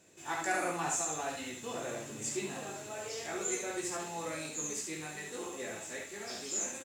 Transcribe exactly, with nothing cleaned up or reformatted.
akar masalahnya itu adalah kemiskinan. Kalau kita bisa mengurangi kemiskinan itu, ya saya kira juga